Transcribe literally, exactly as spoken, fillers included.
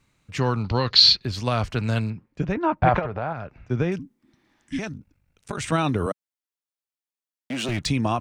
Jordan Brooks is left, and then did they not pick after up, that? Did they? He had first rounder. Right? Usually a team op.